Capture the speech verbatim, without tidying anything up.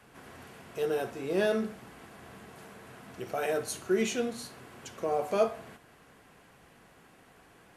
And at the end, if I had secretions to cough up,